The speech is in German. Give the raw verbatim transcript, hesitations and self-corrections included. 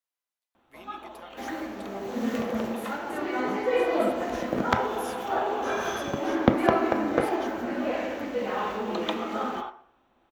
Wenige Tage später